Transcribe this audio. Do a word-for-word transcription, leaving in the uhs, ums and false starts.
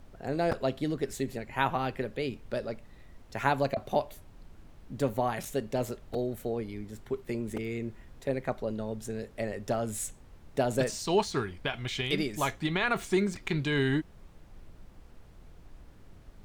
I don't know, like, you look at Super, like, how hard could it be? But, like, to have, like, a pot device that does it all for you. You just put things in, turn a couple of knobs, and it, and it does, does it. It's sorcery, that machine. It is. Like, the amount of things it can do.